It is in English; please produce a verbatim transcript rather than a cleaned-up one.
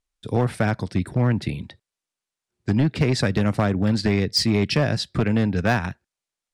or faculty quarantined. The new case identified Wednesday at C H S put an end to that.